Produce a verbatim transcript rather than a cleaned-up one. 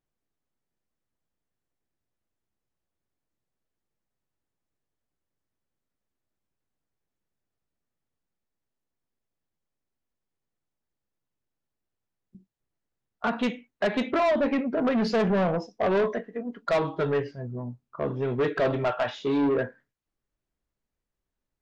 Aqui, aqui pronto, aqui no tamanho do São João. Você falou até que tem muito caldo também, São João. Caldinho verde, caldo de macaxeira.